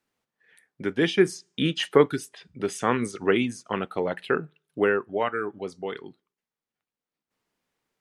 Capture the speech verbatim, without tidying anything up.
The dishes each focused the sun's rays on a collector, where water was boiled.